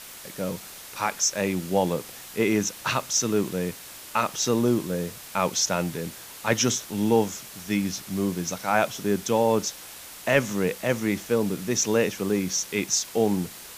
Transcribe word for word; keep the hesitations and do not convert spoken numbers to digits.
go, packs a wallop. It is absolutely, absolutely outstanding. I just love these movies. Like, I absolutely adored every every film, but this latest release, it's un